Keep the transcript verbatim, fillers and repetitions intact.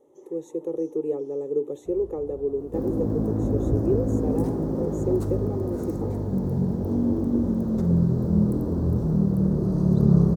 L'actuació territorial de l'Agrupació Local de Voluntaris de Protecció Civil serà el seu terme municipal.